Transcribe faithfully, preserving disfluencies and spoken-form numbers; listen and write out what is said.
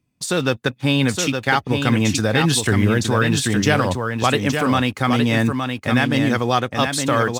So the, the pain of so cheap capital coming into that industry or into our industry in general, a lot of infra money coming in, and that means you have a lot of upstarts